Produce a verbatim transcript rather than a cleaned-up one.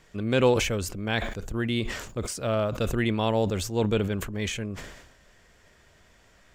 In the middle, it shows the mech, the three D looks, uh, the three D model. There's a little bit of information